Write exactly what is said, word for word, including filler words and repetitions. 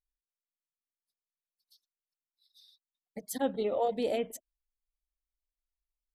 E, tabii o bir et.